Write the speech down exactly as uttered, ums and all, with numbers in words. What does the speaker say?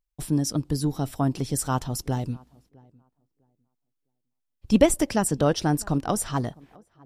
offenes und besucherfreundliches Rathaus bleiben. Die beste Klasse Deutschlands kommt aus Halle.